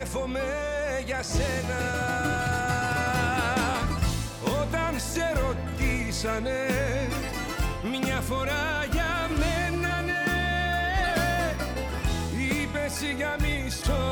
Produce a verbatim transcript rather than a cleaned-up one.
Φοβάμαι για σένα. Όταν σε ρωτήσανε μια φορά για μένα, ναι, είπες για μισό